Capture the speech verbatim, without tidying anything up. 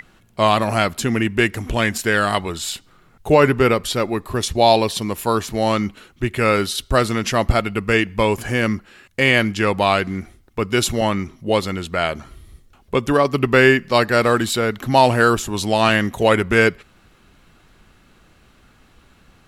Uh, I don't have too many big complaints there. I was quite a bit upset with Chris Wallace on the first one because President Trump had to debate both him and Joe Biden, but this one wasn't as bad. But throughout the debate, like I'd already said, Kamala Harris was lying quite a bit.